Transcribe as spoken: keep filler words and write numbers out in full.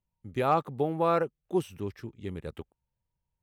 بیٛاکھ بوٚموار کُس دۄہ چھُ ییٚمہِ رٮ۪تُک؟